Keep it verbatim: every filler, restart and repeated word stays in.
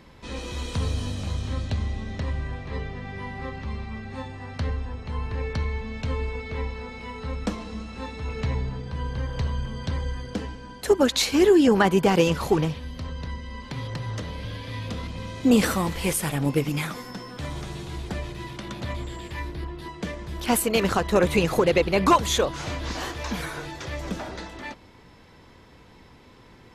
تو با چه روی اومدی در این خونه؟ میخوام پسرمو ببینم. کسی نمیخواد تو رو تو این خونه ببینه. گم شو.